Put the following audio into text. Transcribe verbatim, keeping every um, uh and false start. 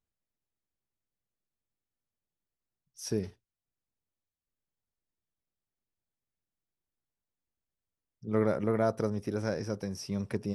Sí, logra, logra transmitir esa, esa tensión que tiene.